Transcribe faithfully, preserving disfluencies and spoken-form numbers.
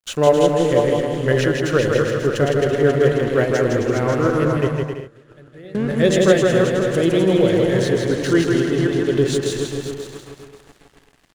Slaughter measured treasure, which I could hear getting gradually rounder and bigger. And his treasure fading away as it retreated into the distance.